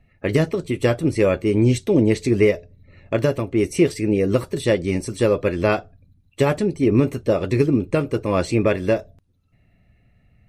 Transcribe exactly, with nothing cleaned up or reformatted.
Arjatak chi chatum sewate nishtung nishtigle ardatang pe chexigni lakhtar shajin silchala parila chatum ti muntata gdiglim tamta tawashin barila